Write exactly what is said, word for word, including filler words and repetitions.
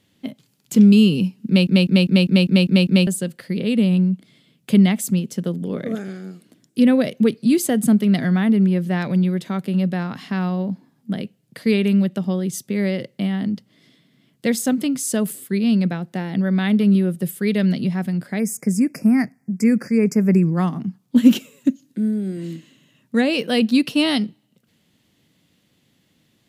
to me, make, make, make, make, make, make, make, make of creating connects me to the Lord. Wow. You know what, what you said something that reminded me of that when you were talking about how like creating with the Holy Spirit, and there's something so freeing about that and reminding you of the freedom that you have in Christ, because you can't do creativity wrong. Like, mm. right? Like you can't,